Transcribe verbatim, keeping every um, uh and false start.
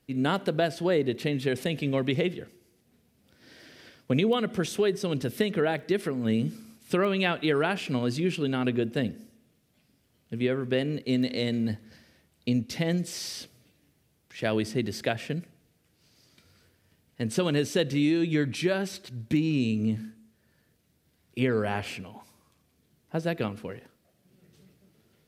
not the best way to change their thinking or behavior. When you want to persuade someone to think or act differently, throwing out irrational is usually not a good thing. Have you ever been in an intense, shall we say, discussion? And someone has said to you, you're just being irrational. How's that going for you?